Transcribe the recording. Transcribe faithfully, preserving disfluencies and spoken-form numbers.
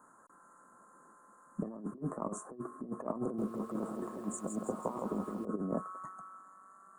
Wenn ein Blinker ausfällt, blinkt der andere mit doppelter Frequenz, was der Fachjargon Fehler bemerkt.